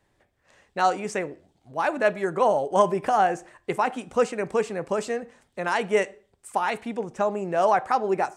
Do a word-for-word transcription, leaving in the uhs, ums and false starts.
Now you say, why would that be your goal? Well, because if I keep pushing and pushing and pushing and I get five people to tell me no, I probably got